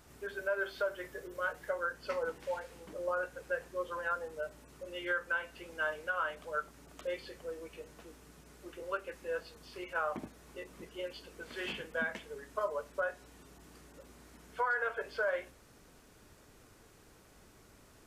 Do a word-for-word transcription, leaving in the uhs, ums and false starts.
there's another subject that we might cover at some other point. And a lot of th that goes around in the in the year of nineteen ninety-nine, where basically we can we can look at this and see how it begins to position back to the Republic. But far enough and say,